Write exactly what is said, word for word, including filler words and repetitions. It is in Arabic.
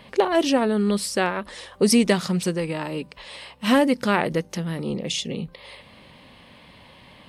لا أرجع للنص ساعة وزيدها خمسة دقائق. هذه قاعدة ثمانين عشرين.